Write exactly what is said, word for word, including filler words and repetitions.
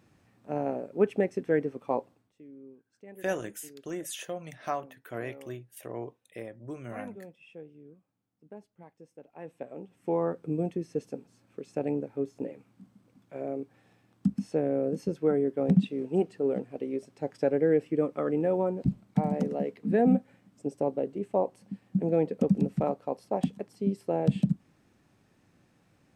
uh, which makes it very difficult to standardize. Felix, please show me how to correctly throw a boomerang. I'm going to show you the best practice that I've found for Ubuntu systems for setting the host name. Um, so this is where you're going to need to learn how to use a text editor. If you don't already know one, I like Vim. It's installed by default. I'm going to open the file called slash etsy slash